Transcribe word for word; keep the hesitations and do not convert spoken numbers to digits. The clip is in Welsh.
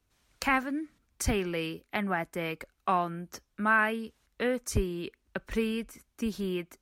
Cefn teulu enwedig, ond mae y tŷ y pryd 'di hyd